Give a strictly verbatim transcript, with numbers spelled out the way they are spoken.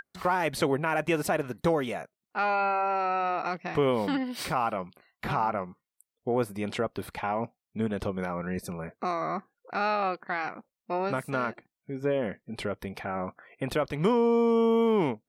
subscribe so we're not at the other side of the door yet. Uh, okay. Boom. Caught him. Caught him. What was it? The Interruptive Cow? Nuna told me that one recently. Oh. Oh, crap. What was knock, it? Knock, knock. Who's there? Interrupting cow. Interrupting moo!